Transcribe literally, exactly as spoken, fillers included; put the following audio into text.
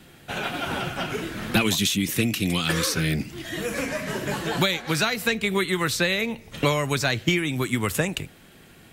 That was just you thinking what I was saying. Wait, was I thinking what you were saying, or was I hearing what you were thinking?